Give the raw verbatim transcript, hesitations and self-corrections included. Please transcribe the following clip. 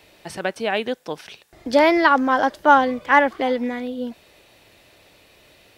بمناسبة عيد الطفل. جاي نلعب مع الأطفال، نتعرف للبنانيين.